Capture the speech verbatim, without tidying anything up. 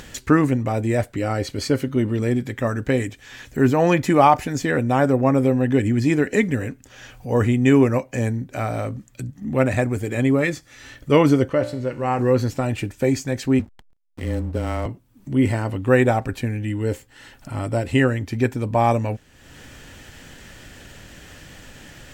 It's proven by the F B I, specifically related to Carter Page. There's only two options here, and neither one of them are good. He was either ignorant or he knew and, and uh, went ahead with it anyways. Those are the questions that Rod Rosenstein should face next week. And uh, we have a great opportunity with uh, that hearing to get to the bottom of